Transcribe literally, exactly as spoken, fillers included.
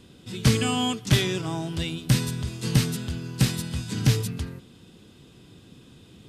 You don't tell on me.